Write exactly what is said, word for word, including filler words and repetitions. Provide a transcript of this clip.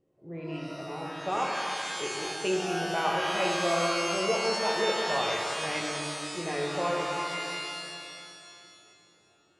really, but it, it thinking about, okay, well, well, what does that look like when, you know, if I